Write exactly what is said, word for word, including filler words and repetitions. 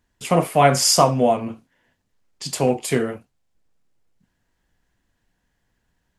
Trying to find someone to talk to.